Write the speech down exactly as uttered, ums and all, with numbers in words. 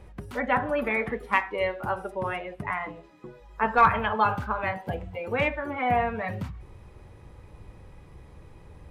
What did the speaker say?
we're definitely very protective of the boys, and I've gotten a lot of comments like, stay away from him, and